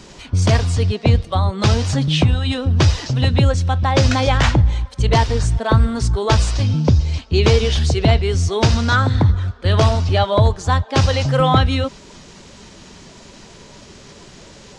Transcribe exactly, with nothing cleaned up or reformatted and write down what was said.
Сердце кипит, волнуется, чую, влюбилась фатальная. В тебя ты странно скуластый и веришь в себя безумно. Ты волк, я волк, за каплей кровью.